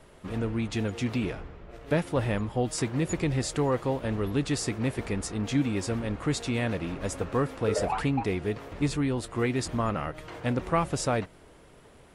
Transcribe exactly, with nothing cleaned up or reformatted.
in the region of Judea. Bethlehem holds significant historical and religious significance in Judaism and Christianity as the birthplace of King David, Israel's greatest monarch, and the prophesied